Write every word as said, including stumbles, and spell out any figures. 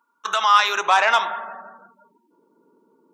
ഒരു ഭരണം